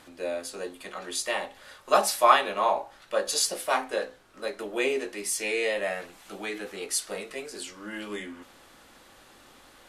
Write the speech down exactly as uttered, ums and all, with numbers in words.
the, so that you can understand. Well, that's fine and all, but just the fact that, like, the way that they say it and the way that they explain things is really